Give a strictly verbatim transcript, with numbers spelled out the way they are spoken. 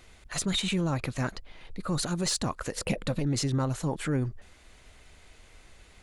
As much as you like of that, because I've a stock that's kept up in Missus Mallathorpe's room.